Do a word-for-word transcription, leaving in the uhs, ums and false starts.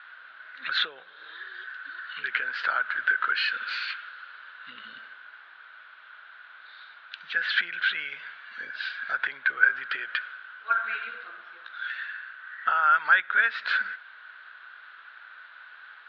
So, we can start with the questions. Mm-hmm. Just feel free. There's nothing to hesitate. What made you come here? Uh, my quest